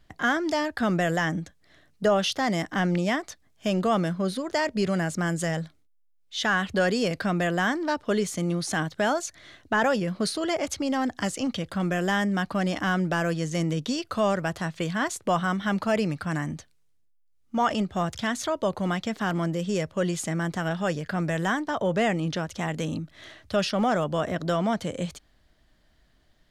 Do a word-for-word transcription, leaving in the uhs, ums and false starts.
امن در کامبرلند، داشتن امنیت هنگام حضور در بیرون از منزل. شهرداری کامبرلند و پلیس نیو ساوت ولز برای حصول اطمینان از اینکه کامبرلند مکانی امن برای زندگی، کار و تفریح است، با هم همکاری می‌کنند. ما این پادکست را با کمک فرماندهی پلیس منطقه های کامبرلند و اوبرن ایجاد کرده ایم تا شما را با اقدامات احتیاطی